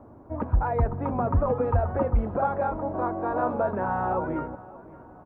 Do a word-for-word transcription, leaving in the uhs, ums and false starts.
Ayatima sobela baby mpaka kukakalamba nawe.